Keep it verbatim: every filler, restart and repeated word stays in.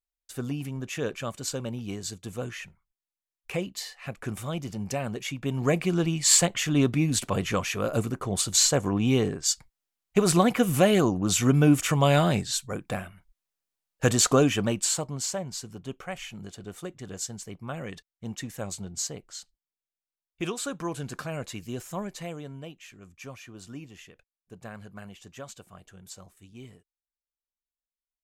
for leaving the church after so many years of devotion. Kate had confided in Dan that she'd been regularly sexually abused by Joshua over the course of several years. "It was like a veil was removed from my eyes," wrote Dan. Her disclosure made sudden sense of the depression that had afflicted her since they'd married in two thousand six. It also brought into clarity the authoritarian nature of Joshua's leadership that Dan had managed to justify to himself for years.